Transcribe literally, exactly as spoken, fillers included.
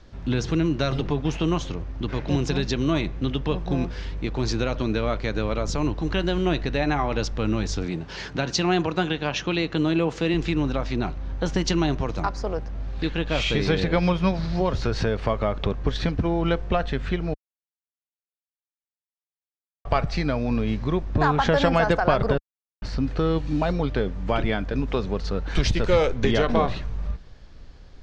Le spunem, dar după gustul nostru, după cum uh-huh. înțelegem noi, nu după uh-huh. cum e considerat undeva că e adevărat sau nu, cum credem noi, că de-aia ne-au ales pe noi să vină. Dar cel mai important, cred că a școlii, e că noi le oferim filmul de la final. Asta e cel mai important. Absolut. Eu cred că asta și e... să știi că mulți nu vor să se facă actori, pur și simplu le place filmul, aparțină unui grup da, și așa mai departe. Sunt mai multe variante, nu toți vor să... Tu știi să că degeaba...